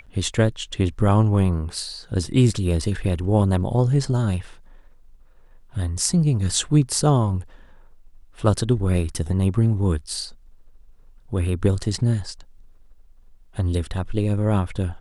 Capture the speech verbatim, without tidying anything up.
He stretched his brown wings as easily as if he had worn them all his life, and singing a sweet song, fluttered away to the neighbouring woods, where he built his nest, and lived happily ever after.